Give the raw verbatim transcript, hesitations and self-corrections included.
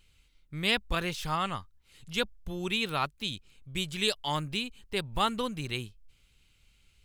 में परेशान आं जे पूरी राती बिजली औंदी ते बंद होंदी रेही।